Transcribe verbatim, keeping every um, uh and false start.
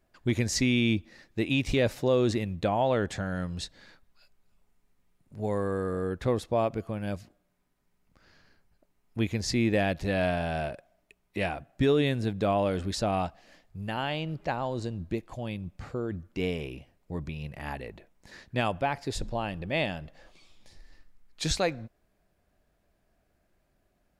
We can see the E T F flows in dollar terms were total spot Bitcoin F. We can see that, uh, yeah, billions of dollars. We saw nine thousand Bitcoin per day were being added. Now, back to supply and demand. Just like